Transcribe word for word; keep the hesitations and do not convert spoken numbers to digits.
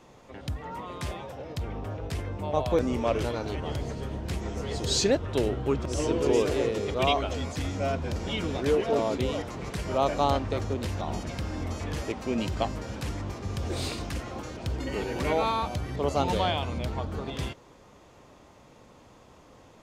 あ、これにまるななにまる。そう、しれっと置いてすごい。テクニカ。フラカンテクニカ。テクニカ。トロサンジェ。